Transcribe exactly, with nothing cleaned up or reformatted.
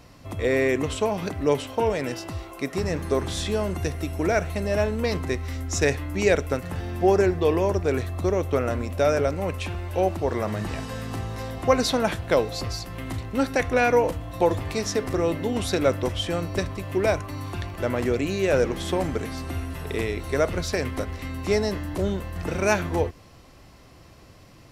Eh, los, los jóvenes que tienen torsión testicular generalmente se despiertan por el dolor del escroto en la mitad de la noche o por la mañana. ¿Cuáles son las causas? No está claro por qué se produce la torsión testicular. La mayoría de los hombres eh, que la presentan tienen un rasgo